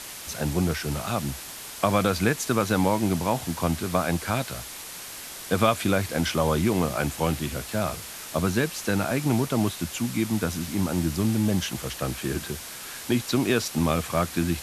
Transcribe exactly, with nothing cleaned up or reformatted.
Es ist ein wunderschöner Abend. Aber das Letzte, was er morgen gebrauchen konnte, war ein Kater. Er war vielleicht ein schlauer Junge, ein freundlicher Kerl. Aber selbst seine eigene Mutter musste zugeben, dass es ihm an gesundem Menschenverstand fehlte. Nicht zum ersten Mal fragte sich